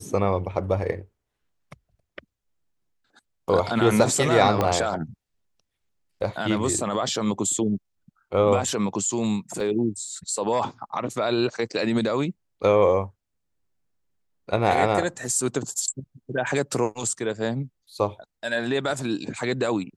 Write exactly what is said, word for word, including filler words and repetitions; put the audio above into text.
بس انا بحبها يعني. هو انا احكي عن بس نفسي احكي لي انا انا عنها يعني. بعشقها. احكي انا بص، لي. انا بعشق ام كلثوم. اه بعشق ام كلثوم، فيروز، صباح، عارف بقى الحاجات القديمه دي قوي. اه اه. انا حاجات كده انا تحس وانت بتتسمع كده، حاجات تراث كده، فاهم. صح. انا ليا بقى في الحاجات دي قوي.